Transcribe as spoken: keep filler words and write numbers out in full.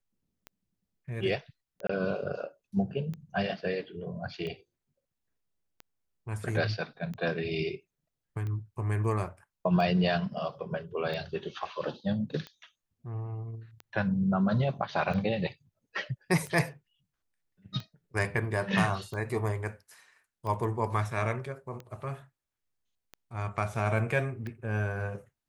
Iya, uh, mungkin ayah saya dulu masih, masih berdasarkan dari pemain, pemain bola, pemain yang uh, pemain bola yang jadi favoritnya mungkin, hmm. dan namanya Pasaran kayaknya deh. Saya kan nggak tahu, saya cuma ingat walaupun pemasaran kan apa uh, Pasaran kan uh,